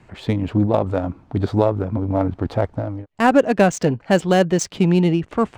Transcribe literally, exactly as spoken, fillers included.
Our seniors, we love them. We just love them. We wanted to protect them. Abbott Augustine has led this community for